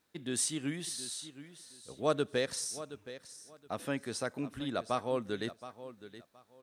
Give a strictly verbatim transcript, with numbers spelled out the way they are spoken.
de Cyrus, roi de Perse, afin que s'accomplisse la parole de l'Éternel